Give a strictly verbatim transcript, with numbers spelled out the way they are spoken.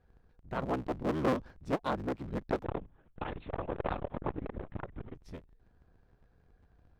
দারোয়ানকে বলল যে আজ নাকি ভিড়টা কম, তাই সে আমাদের আরো অনেক দিন থাকতে দিচ্ছে।